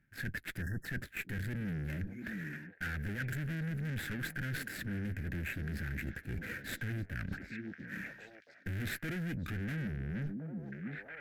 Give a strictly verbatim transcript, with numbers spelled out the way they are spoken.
před čtyřicet čtyřmi a vyjadřujeme v něm soustrast s mými tehdejšími zážitky. Stojí tam. V historii gnomů